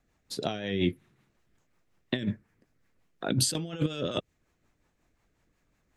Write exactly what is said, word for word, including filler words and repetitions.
I am I'm somewhat of a